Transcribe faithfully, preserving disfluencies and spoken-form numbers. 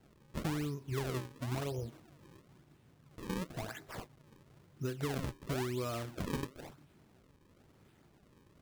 to your metal that go to uh,